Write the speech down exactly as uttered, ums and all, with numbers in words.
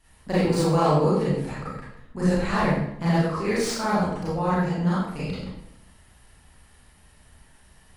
But it was a well-woven fabric, with a pattern and of clear scarlet that the water had not faded.